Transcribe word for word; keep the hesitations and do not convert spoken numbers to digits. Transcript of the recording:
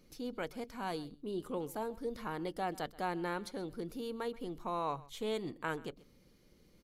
ที่ประเทศไทยมีโครงสร้างพื้นฐานในการจัดการน้ำเชิงพื้นที่ไม่เพียงพอเช่นอ่างเก็บ